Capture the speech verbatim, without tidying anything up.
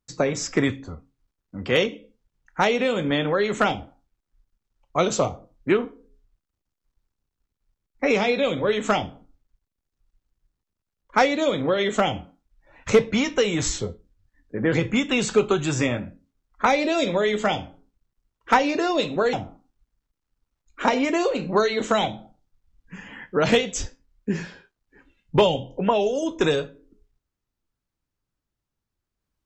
está escrito, ok? How you doing, man? Where are you from? Olha só, viu? Hey, how you doing? Where are you from? How you doing? Where are you from? Repita isso, entendeu? Repita isso que eu estou dizendo. How you doing? Where are you from? How you doing? Where are you from? How you doing? Where are you from? Right? Bom, uma outra